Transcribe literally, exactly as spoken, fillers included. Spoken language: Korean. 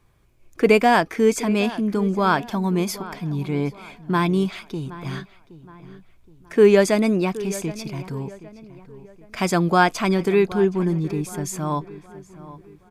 그대가 그 자매의 행동과 경험에 속한 일을 많이 하게 했다. 그 여자는 약했을지라도 가정과 자녀들을 돌보는 일에 있어서